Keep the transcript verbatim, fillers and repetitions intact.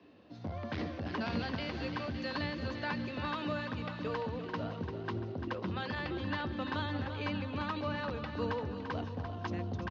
Ndangandizikutele staki mambo ya kidoga, ndo maana ninapambana ili mambo yawe poa.